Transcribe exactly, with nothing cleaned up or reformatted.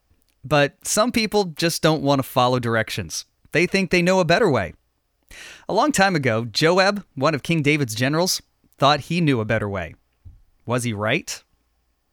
But some people just don't want to follow directions. They think they know a better way. A long time ago, Joab, one of King David's generals, thought he knew a better way. Was he right?